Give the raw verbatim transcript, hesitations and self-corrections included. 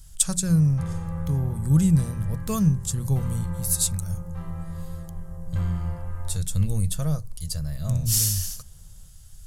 찾은 또 요리는 어떤 즐거움이 있으신가요? 음, 제 전공이 철학이잖아요. 음, 네.